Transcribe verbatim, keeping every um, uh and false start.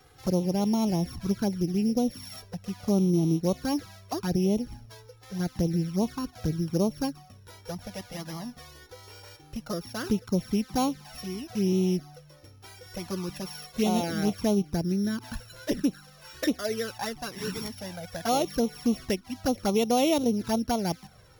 programa Las Brujas Bilingües, aquí con mi amigota Ariel, la pelirroja, peligrosa. Don't forget the other one. Picosa. Picosita. Sí. Y tengo muchas, tiene uh, mucha vitamina. Oh, you, I thought you were going to say my pepper. Oh, esos, sus tequitos también. No, a ella le encanta la